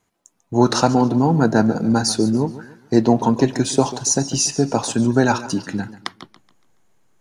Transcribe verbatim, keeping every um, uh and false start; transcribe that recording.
Votre amendement, madame Massonneau, est donc en quelque sorte satisfait par ce nouvel article.